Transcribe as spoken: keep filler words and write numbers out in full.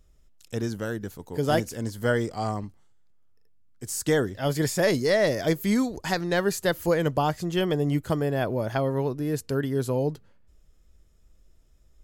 It is very difficult, and, I, it's, and it's very um, it's scary. I was gonna say, yeah. If you have never stepped foot in a boxing gym and then you come in at what, however old he is, thirty years old,